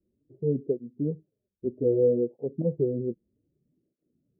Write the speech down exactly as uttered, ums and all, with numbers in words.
de qualité. Donc, euh, franchement, je, je